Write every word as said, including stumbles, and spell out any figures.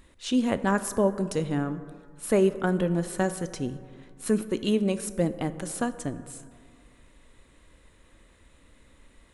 She had not spoken to him, save under necessity, since the evening spent at the Suttons.